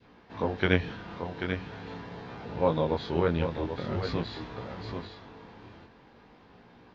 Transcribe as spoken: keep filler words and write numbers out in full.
¿Cómo querés? ¿Cómo querés? Oh, no lo sube ni a puta, eso es, eso es.